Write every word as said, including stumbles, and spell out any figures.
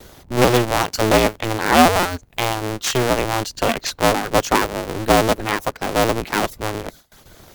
really want to live in Iowa, and she really wants to explore, go travel, go live in Africa, go live in California.